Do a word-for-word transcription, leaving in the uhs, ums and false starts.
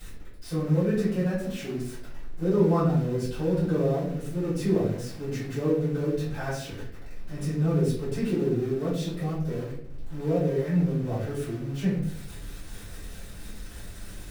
So in order to get at the truth, little One-Eye was told to go out with little Two-Eyes, which drove the goat to pasture, and to notice particularly what she got there and whether anyone brought her food and drink.